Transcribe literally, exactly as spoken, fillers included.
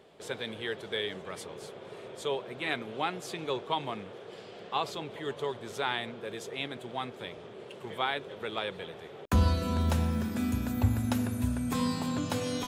Sitting here today in Brussels. So again, one single common awesome pure torque design that is aiming to one thing, provide reliability.